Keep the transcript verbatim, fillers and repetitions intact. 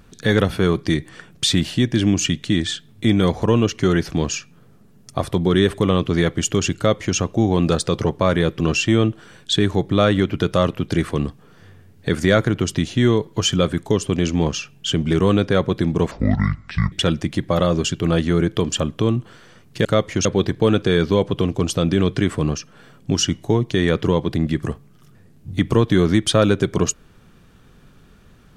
έγραφε ότι «ψυχή της μουσικής είναι ο χρόνος και ο ρυθμός». Αυτό μπορεί εύκολα να το διαπιστώσει κάποιος ακούγοντας τα τροπάρια των οσίων σε ηχοπλάγιο του τετάρτου τρίφωνο. Ευδιάκριτο στοιχείο ο συλλαβικός τονισμός συμπληρώνεται από την προφορική ψαλτική παράδοση των αγιοριτών ψαλτών και κάποιος αποτυπώνεται εδώ από τον Κωνσταντίνο Τρίφωνος, μουσικό και ιατρό από την Κύπρο. Η πρώτη οδή ψάλεται προς